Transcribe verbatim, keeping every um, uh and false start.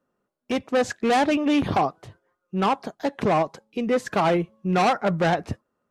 It was glaringly hot, not a cloud in the sky nor a breath